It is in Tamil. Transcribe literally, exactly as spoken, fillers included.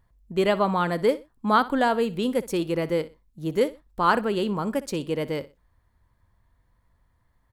திரவமானது மாகுலாவை வீங்கச் செய்கிறது, இது பார்வையை மங்கச் செய்கிறது.